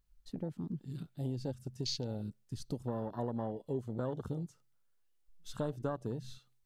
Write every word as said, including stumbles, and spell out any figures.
ervan. Ja, en je zegt het is, uh, het is toch wel allemaal overweldigend. Beschrijf dat eens.